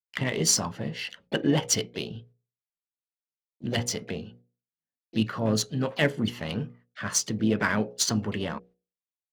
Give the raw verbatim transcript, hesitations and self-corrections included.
Okay, it is selfish, but let it be. Let it be. Because not everything has to be about somebody else.